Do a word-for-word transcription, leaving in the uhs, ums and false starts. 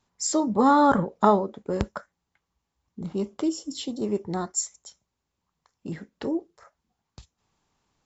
Subaru Outback две тысячи девятнадцать. YouTube.